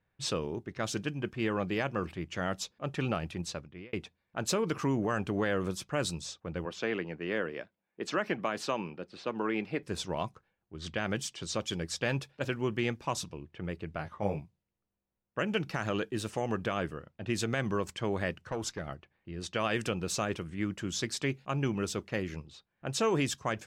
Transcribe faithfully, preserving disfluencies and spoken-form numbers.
So, because it didn't appear on the Admiralty charts until nineteen seventy-eight, and so the crew weren't aware of its presence when they were sailing in the area. It's reckoned by some that the submarine hit this rock, was damaged to such an extent that it would be impossible to make it back home. Brendan Cahill is a former diver, and he's a member of Towhead Coast Guard. He has dived on the site of U two sixty on numerous occasions, and so he's quite